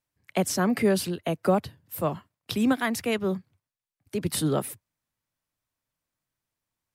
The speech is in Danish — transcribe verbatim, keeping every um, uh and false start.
at samkørsel er godt for klimaregnskabet. Det betyder